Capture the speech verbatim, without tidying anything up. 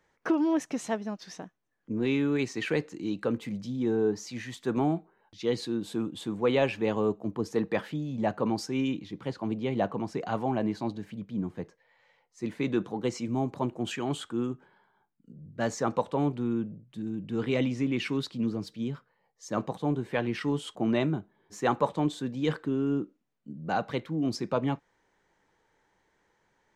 Comment est-ce que ça vient tout ça? Oui, oui, oui, c'est chouette et comme tu le dis, heu, si justement, je dirais ce ce ce voyage vers, heu, Compostelle-Perfit, il a commencé, j'ai presque envie de dire, il a commencé avant la naissance de Philippine, en fait. C'est le fait de progressivement prendre conscience que, bah, c'est important de de de réaliser les choses qui nous inspirent. C'est important de faire les choses qu'on aime. C'est important de se dire que, bah, après tout, on ne sait pas bien